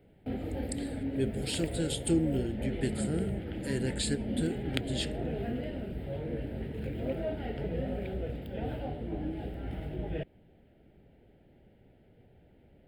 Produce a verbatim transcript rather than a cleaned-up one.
Mais pour certains stones du pétrin, elle accepte le discours.